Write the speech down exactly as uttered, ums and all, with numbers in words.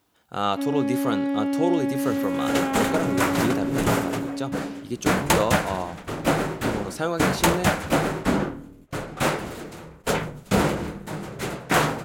아, totally different, 아, totally different from mine. 그거랑 되게 다르다는 말이 있죠. 이게 조금 더 어, 뭐, 사용하기 쉽네.